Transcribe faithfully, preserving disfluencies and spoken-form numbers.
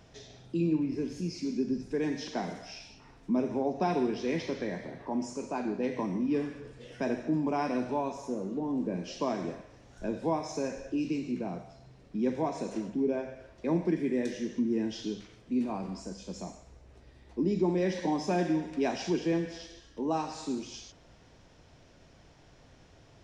e no exercício de diferentes cargos, mas voltar hoje a esta terra como Secretário da Economia para comemorar a vossa longa história, a vossa identidade e a vossa cultura é um privilégio que me enche de enorme satisfação. Ligam-me a este Conselho e às suas gentes laços